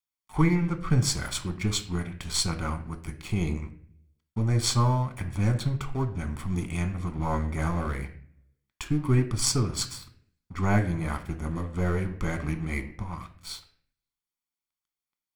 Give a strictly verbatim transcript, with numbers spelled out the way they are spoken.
Queen and the princess were just ready to set out with the king when they saw advancing toward them from the end of a long gallery two great basilisks dragging after them a very badly made box.